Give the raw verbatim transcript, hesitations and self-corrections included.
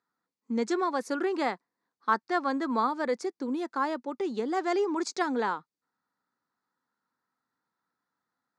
நிஜமாவா சொல்றீங்க? அத்தை வந்து மாவரைச்சு துணிய காய போட்டு எல்லா வேலையும் முடிச்சிட்டாங்களா?